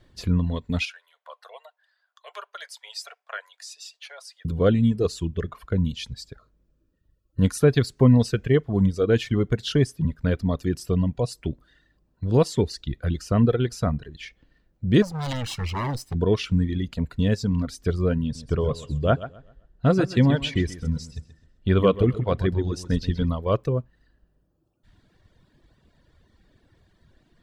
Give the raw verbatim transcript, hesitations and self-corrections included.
К отношению патрона оберполицмейстер проникся сейчас едва ли не до судорог в конечностях. Не кстати вспомнился Трепову незадачливый предшественник на этом ответственном посту, Власовский Александр Александрович, без малейшей жалости брошенный великим князем на растерзание сперва суда, а затем и общественности. Едва только потребовалось найти виноватого,